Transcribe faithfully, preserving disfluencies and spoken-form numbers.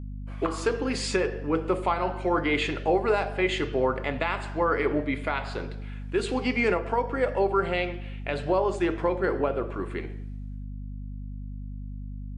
will simply sit with the final corrugation over that fascia board, and that's where it will be fastened. This will give you an appropriate overhang as well as the appropriate weatherproofing.